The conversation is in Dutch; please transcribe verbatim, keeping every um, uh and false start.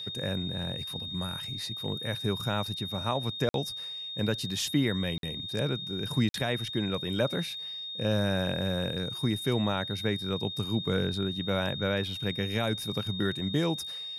En uh, ik vond het magisch. Ik vond het echt heel gaaf dat je een verhaal vertelt en dat je de sfeer meeneemt. Hè. De, de goede schrijvers kunnen dat in letters. Uh, uh, goede filmmakers weten dat op te roepen, zodat je bij, bij wijze van spreken ruikt wat er gebeurt in beeld.